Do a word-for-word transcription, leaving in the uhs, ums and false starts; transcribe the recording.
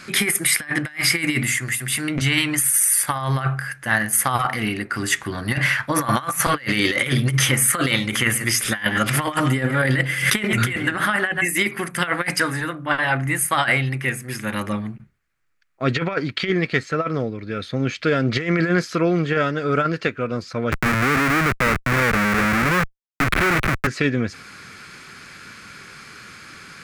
kesmişlerdi. Ben şey diye düşünmüştüm. Şimdi James sağlak, yani sağ eliyle kılıç kullanıyor. O zaman sol eliyle elini kes, sol elini kesmişlerdir falan diye böyle kendi kendime hala diziyi kurtarmaya çalışıyordum. Bayağı bir sağ elini kesmişler adamın. Acaba iki elini kesseler ne olurdu ya? Sonuçta yani Jaime Lannister olunca yani öğrendi tekrardan savaş. Kesseydi mesela.